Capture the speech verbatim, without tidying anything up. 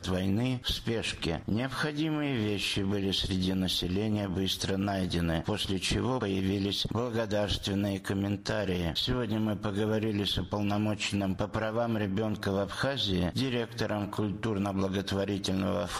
войны в спешке. Необходимые вещи были среди населения быстро найдены, после чего появились благодарственные комментарии. Сегодня мы поговорили с уполномоченным по правам ребенка в Абхазии, директором культурно-благотворительного